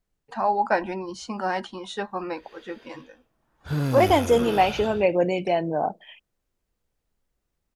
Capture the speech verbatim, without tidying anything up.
桃，我感觉你性格还挺适合美国这边的。我也感觉你蛮适合美国那边的。